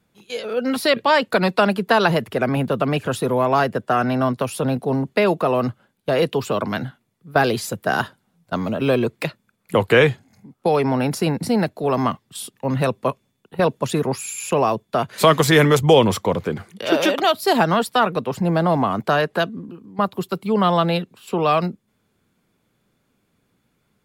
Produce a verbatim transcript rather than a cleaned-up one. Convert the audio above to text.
No se paikka nyt ainakin tällä hetkellä, mihin tuota mikrosirua laitetaan, niin on tuossa niin kuin peukalon ja etusormen välissä tämä tämmöinen lölykkä. Okei. Okay. Poimu, niin sinne, sinne kuulemma on helppo, helppo sirus solauttaa. Saanko siihen myös bonuskortin? Öö, no sehän olisi tarkoitus nimenomaan. Tai että matkustat junalla, niin sulla on